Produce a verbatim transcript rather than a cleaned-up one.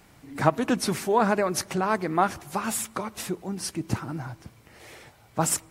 Kapitel zuvor hat er uns klar gemacht, was Gott für uns getan hat. Was